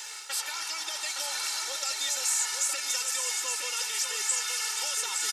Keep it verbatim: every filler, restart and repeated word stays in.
Stärker in der Deckung und dann dieses Sensationstor von Andi Schmitz. Großartig.